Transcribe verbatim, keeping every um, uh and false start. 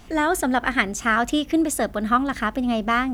แล้วสำหรับอาหารเช้าที่ขึ้นไปเสิร์ฟบนห้องล่ะคะเป็นยังไงบ้าง